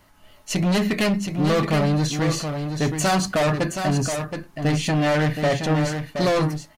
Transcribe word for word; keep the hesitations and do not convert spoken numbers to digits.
Significant, significant local industries, the town's carpet and stationery factories closed